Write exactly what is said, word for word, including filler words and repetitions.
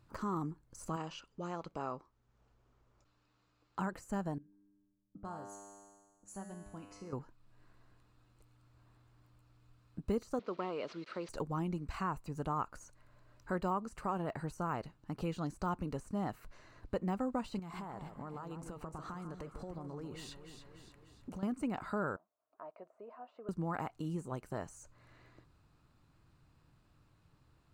com slash wildbow. Arc seven. Buzz. seven point two. Bitch led the way as we traced a winding path through the docks. Her dogs trotted at her side, occasionally stopping to sniff, but never rushing ahead or lagging so far behind that they pulled on the leash. Glancing at her, I could see how she was more at ease like this.